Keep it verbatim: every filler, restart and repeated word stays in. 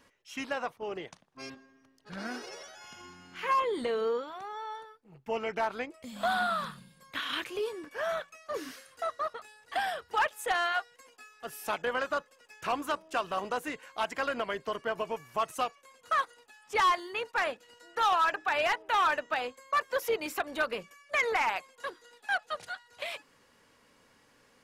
शीला दा फोन है। हेलो बोलो डार्लिंग। Darling what's up. साडे वेले तां थम्स अप चलदा हुंदा सी, अजकल नवां ही तुर पिया व्हाट्सअप। चल नहीं पे, दौड़ पे दौड़ पे, पर तुसी नहीं समझोगे। नलायक।